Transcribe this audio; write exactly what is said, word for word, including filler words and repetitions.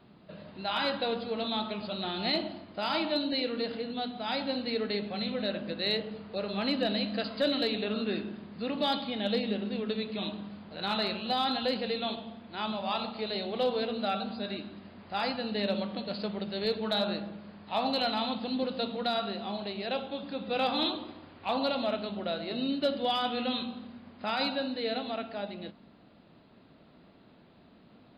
இந்த ஆயத்தை வச்சு உலமாக்கள் சொன்னாங்க, தாய் தந்தையருடைய ஹித்மத், தாய் தந்தையருடைய பணிவிட இருக்குது ஒரு மனிதனை கஷ்ட நிலையிலிருந்து, துர்பாக்கிய நிலையிலிருந்து விடுவிக்கும். அதனால எல்லா நிலைகளிலும் நாம் வாழ்க்கையில் எவ்வளவு இருந்தாலும் சரி, தாய் தந்தையரை மட்டும் கஷ்டப்படுத்தவே கூடாது, அவங்கள நாம் துன்புறுத்தக்கூடாது, அவங்களுடைய இறப்புக்கு பிறகும் அவங்கள மறக்கக்கூடாது. எந்த துவாவிலும் தாய் தந்தையரை மறக்காதீங்க.